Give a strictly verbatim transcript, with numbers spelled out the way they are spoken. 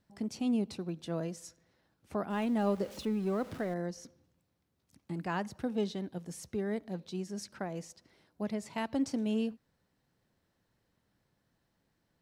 Continue to rejoice, for I know that through your prayers and God's provision of the Spirit of Jesus Christ, what has happened to me